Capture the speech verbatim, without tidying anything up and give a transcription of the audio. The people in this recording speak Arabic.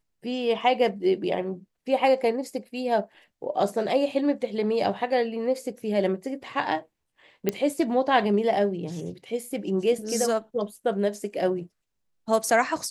في حاجة ب- يعني في حاجة كان نفسك فيها، واصلا اي حلم بتحلميه او حاجة اللي نفسك فيها لما تيجي تحقق بتحسي بمتعة جميلة قوي، يعني بتحسي بإنجاز كده وانت بالظبط. مبسوطة بنفسك قوي. هو بصراحة